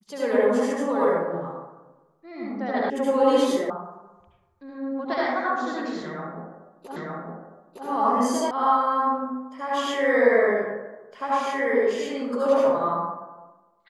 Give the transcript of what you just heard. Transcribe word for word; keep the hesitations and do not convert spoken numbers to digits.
这个人物是中国人物吗？嗯，对的。中国历史吗？嗯，不对，他不是历史人物。人物。哦，是现啊，他是他是是一个歌手吗？